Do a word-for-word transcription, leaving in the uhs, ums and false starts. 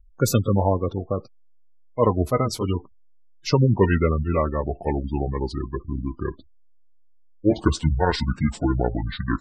Köszöntöm a hallgatókat! Aragó Ferenc vagyok, és a munkavédelem világába kalózolom el az érdeklődőket. Podcastünk második évfolyamában is ide